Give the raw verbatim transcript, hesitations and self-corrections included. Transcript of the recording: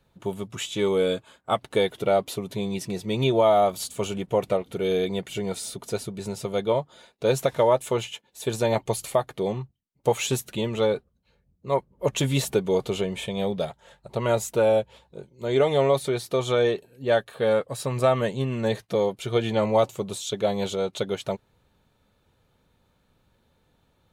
wypuściły apkę, która absolutnie nic nie zmieniła, stworzyli portal, który nie przyniósł sukcesu biznesowego, to jest taka łatwość stwierdzenia post factum po wszystkim, że no oczywiste było to, że im się nie uda. Natomiast no ironią losu jest to, że jak osądzamy innych, to przychodzi nam łatwo dostrzeganie, że czegoś tam